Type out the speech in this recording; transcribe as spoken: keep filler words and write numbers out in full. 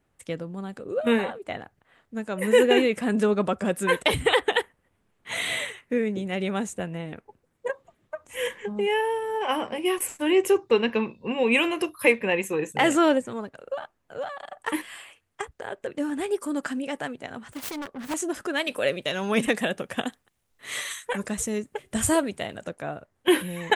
ですけども、なんかうわはい。ーみたいな、なんかむずがゆい感情が爆発みたいな風になりましたね。そういやー、あ、いや、それちょっとなんかもういろんなとこ痒くなりそうですあ、ね。そうです。もうなんか、うわ、うわ、あったあった。でも何この髪型みたいな。私の、私の服何これみたいな思いながらとか。昔、ダサみたいなとか、も